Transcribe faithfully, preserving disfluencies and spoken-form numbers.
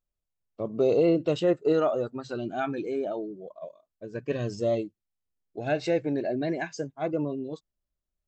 طب ايه انت شايف، ايه رأيك مثلا اعمل ايه او أو اذاكرها ازاي؟ وهل شايف ان الالماني احسن حاجة من وسط